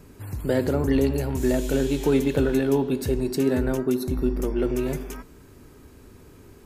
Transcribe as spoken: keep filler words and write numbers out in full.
Background लेंगे हम black colour की, कोई भी कलर ले लो, वो पीछे नीचे ही रहना है, वो कोई इसकी कोई प्रॉब्लम नहीं है।